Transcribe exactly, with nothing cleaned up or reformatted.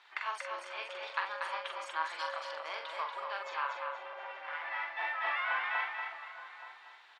Carstens täglich eine Zeitungsnachricht aus der Welt vor hundert Jahren.